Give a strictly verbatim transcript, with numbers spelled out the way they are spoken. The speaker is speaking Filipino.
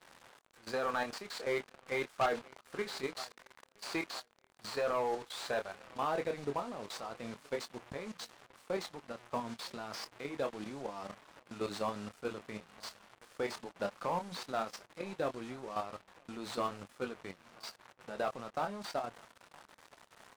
zero nine six eight, eight five three six, six zero seven. Maaari ka rin dumalaw sa ating Facebook page, facebook.com slash awr Luzon, Philippines. facebook.com slash awr Luzon, Philippines. Dadako na tayo sa